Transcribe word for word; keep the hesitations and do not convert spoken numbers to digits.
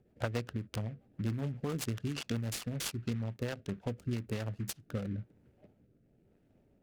avec le temps, les nombreuses et riches donations supplémentaires de propriétaires viticoles.